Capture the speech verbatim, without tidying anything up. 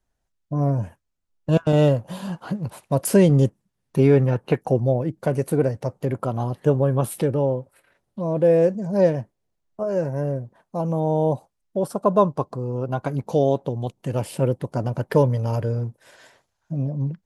はい。ええ、まあ、ついにっていうには結構もういっかげつぐらい経ってるかなって思いますけど、あれ、ええ、ええ、あの、大阪万博なんか行こうと思ってらっしゃるとか、なんか興味のある、うん